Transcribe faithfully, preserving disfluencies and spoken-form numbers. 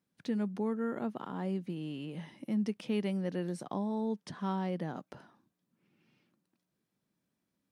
in a border of ivy, indicating that it is all tied up.